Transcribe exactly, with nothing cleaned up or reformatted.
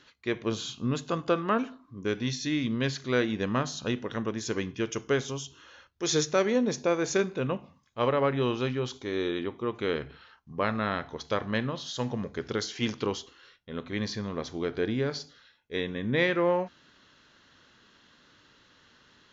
que pues no están tan mal, de D C y mezcla y demás. Ahí por ejemplo dice veintiocho pesos, pues está bien, está decente, ¿no? Habrá varios de ellos que yo creo que van a costar menos, son como que tres filtros en lo que viene siendo las jugueterías. En enero